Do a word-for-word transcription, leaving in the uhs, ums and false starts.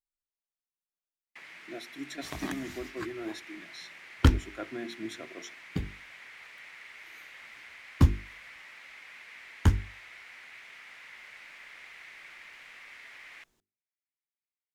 Las truchas tienen el cuerpo lleno de espinas, pero su carne es muy sabrosa.